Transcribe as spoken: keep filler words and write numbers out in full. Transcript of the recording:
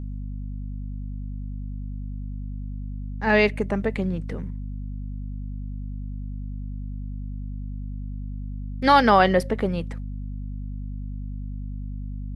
A ver, qué tan pequeñito. No, no, él no es pequeñito.